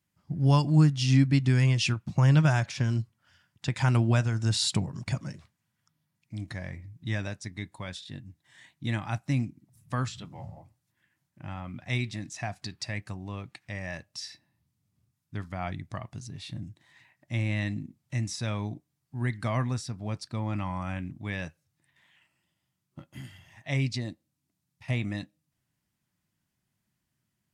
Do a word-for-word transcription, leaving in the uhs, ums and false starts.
what would you be doing as your plan of action to kind of weather this storm coming? Okay. Yeah, that's a good question. You know, I think, first of all, um, agents have to take a look at their value proposition. And, and so regardless of what's going on with agent payment